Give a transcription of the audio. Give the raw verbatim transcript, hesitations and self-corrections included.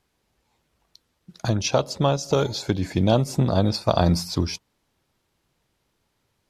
Ein Schatzmeister ist für die Finanzen eines Vereins zuständig.